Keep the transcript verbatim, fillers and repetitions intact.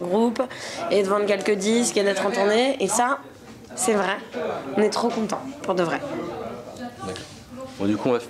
groupe et de vendre quelques disques et d'être en tournée. Et ça, c'est vrai. On est trop contents, pour de vrai. D'accord. Bon, du coup, on va